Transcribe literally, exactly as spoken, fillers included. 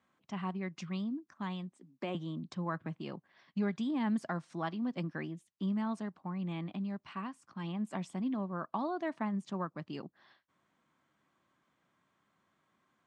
To have your dream clients begging to work with you. Your D Ms are flooding with inquiries, emails are pouring in, and your past clients are sending over all of their friends to work with you.